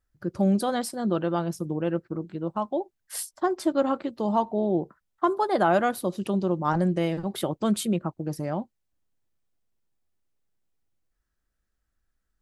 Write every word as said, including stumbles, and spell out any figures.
그 동전을 쓰는 노래방에서 노래를 부르기도 하고 산책을 하기도 하고 한 번에 나열할 수 없을 정도로 많은데 혹시 어떤 취미 갖고 계세요?